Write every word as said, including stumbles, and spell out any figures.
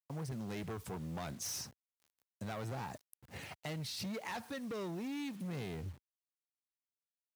mom was in labor for months. And that was that. And she effing believed me.